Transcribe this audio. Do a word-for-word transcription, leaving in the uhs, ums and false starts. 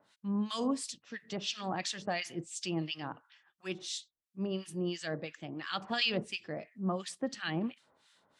most traditional exercise is standing up, which means knees are a big thing. Now, I'll tell you a secret. Most of the time,